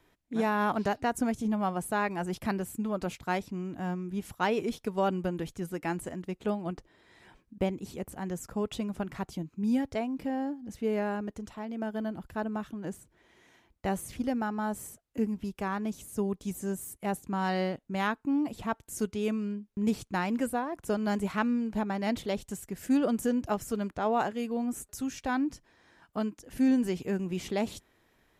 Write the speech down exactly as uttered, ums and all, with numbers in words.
Ja, und da, dazu möchte ich nochmal was sagen. Also ich kann das nur unterstreichen, ähm, wie frei ich geworden bin durch diese ganze Entwicklung. Und wenn ich jetzt an das Coaching von Kathi und mir denke, das wir ja mit den Teilnehmerinnen auch gerade machen, ist, dass viele Mamas irgendwie gar nicht so dieses erstmal merken, ich habe zu dem nicht Nein gesagt, sondern sie haben ein permanent schlechtes Gefühl und sind auf so einem Dauererregungszustand und fühlen sich irgendwie schlecht.